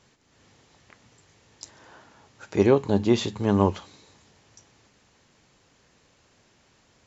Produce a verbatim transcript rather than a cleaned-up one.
вперед на десять минут